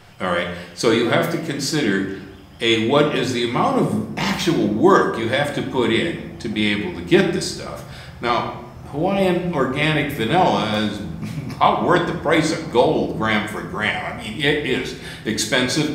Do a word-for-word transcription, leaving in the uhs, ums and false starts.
All right, so you have to consider a what is the amount of actual work you have to put in to be able to get this stuff. Now, Hawaiian organic vanilla is about worth the price of gold gram for gram. I mean, it is expensive.